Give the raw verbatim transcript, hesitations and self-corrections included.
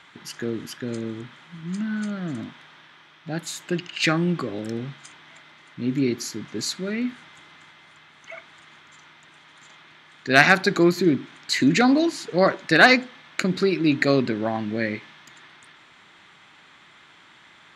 Let's go, let's go. No. That's the jungle. Maybe it's this way? Did I have to go through two jungles? Or did I completely go the wrong way?